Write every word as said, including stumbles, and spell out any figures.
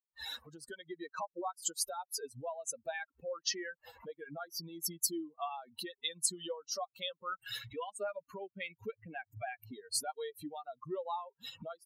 We're just going to give you a couple extra steps as well as a back porch here, making it nice and easy to uh, get into your truck camper. You'll also have a propane quick connect back here, so that way if you want to grill out, nice